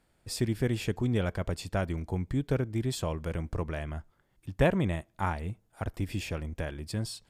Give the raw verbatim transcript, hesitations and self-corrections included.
Si riferisce quindi alla capacità di un computer di risolvere un problema. Il termine A I, Artificial Intelligence,